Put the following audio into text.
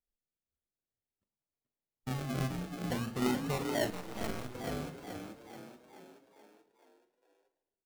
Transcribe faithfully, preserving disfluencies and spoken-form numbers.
Temperature F M.